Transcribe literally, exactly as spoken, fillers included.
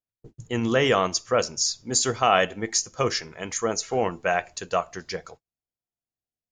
In Layon's presence, Mister Hyde mixed the potion and transformed back to Doctor Jekyll.